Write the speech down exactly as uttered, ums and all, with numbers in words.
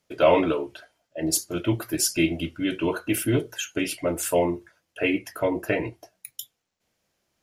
Download eines Produktes gegen Gebühr durchgeführt, spricht man von Paid Content.